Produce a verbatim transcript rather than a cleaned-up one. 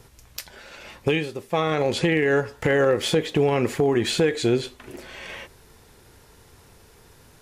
These are the finals here, pair of sixty-one to forty-sixes.